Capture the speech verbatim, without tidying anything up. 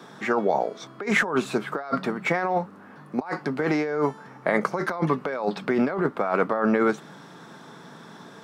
your walls. Be sure to subscribe to the channel, like the video, and click on the bell to be notified of our newest